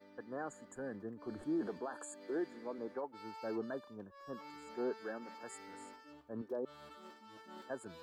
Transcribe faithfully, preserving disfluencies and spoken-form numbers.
But now she turned and could hear the blacks urging on their dogs as they were making an attempt to skirt round the precipice and gain the chasm.